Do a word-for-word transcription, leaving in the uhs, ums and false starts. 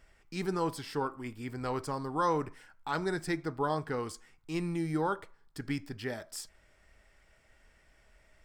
even though it's a short week, even though it's on the road, I'm going to take the Broncos in New York to beat the Jets.